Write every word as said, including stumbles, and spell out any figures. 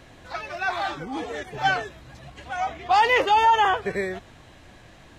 Palis, ayaw na!